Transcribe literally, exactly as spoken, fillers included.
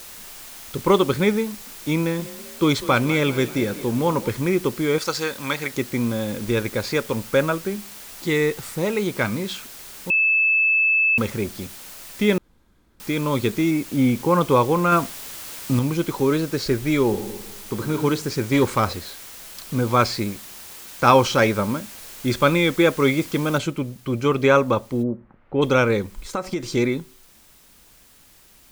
Το πρώτο παιχνίδι είναι το Ισπανία-Ελβετία, το μόνο παιχνίδι το οποίο έφτασε μέχρι και την διαδικασία των πέναλτι και θα έλεγε κανείς μέχρι εκεί. Τι εννοώ, τι εννοώ, γιατί η εικόνα του αγώνα νομίζω ότι χωρίζεται σε δύο, το παιχνίδι χωρίζεται σε δύο φάσεις με βάση τα όσα είδαμε. Η Ισπανία, η οποία προηγήθηκε με ένα σου του, του Τζόρντι Άλμπα που κόντραρε, στάθηκε τυχερή.